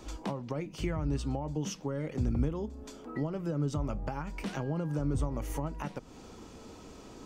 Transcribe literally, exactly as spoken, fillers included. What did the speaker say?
are right here on this marble square in the middle. One of them is on the back and one of them is on the front at the